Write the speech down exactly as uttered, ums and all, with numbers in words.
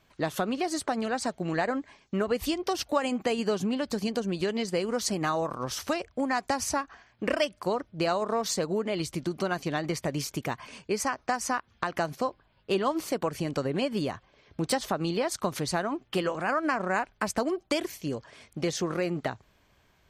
Las familias españolas acumularon novecientos cuarenta y dos mil ochocientos millones de euros en ahorros. Fue una tasa récord de ahorros según el Instituto Nacional de Estadística. Esa tasa alcanzó el once por ciento de media. Muchas familias confesaron que lograron ahorrar hasta un tercio de su renta.